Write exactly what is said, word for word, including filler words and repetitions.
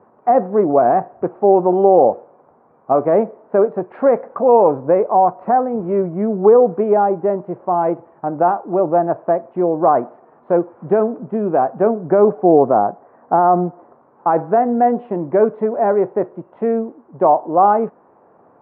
everywhere before the law. Okay? So it's a trick clause. They are telling you you will be identified, and that will then affect your rights. So don't do that. Don't go for that. Um, I've then mentioned go to area fifty-two dot live.